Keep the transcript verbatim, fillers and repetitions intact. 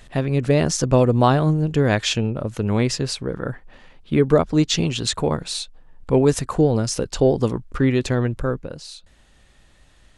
Having advanced about a mile in the direction of the Nueces River, he abruptly changed his course, but with a coolness that told of a predetermined purpose.